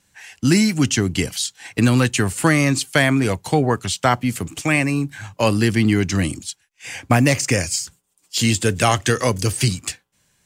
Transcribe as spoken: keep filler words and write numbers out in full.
Lead with your gifts, and don't let your friends, family, or coworkers stop you from planning or living your dreams. My next guest, she's the doctor of defeat.